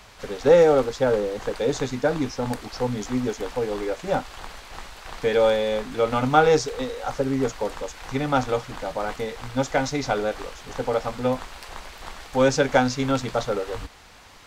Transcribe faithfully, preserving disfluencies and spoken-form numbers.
tres D o lo que sea de F P S y tal, y usó, usó mis vídeos y el código que yo hacía. Pero eh, lo normal es eh, hacer vídeos cortos. Tiene más lógica para que no os canséis al verlos. Este, por ejemplo, puede ser cansino si pasa los diez minutos.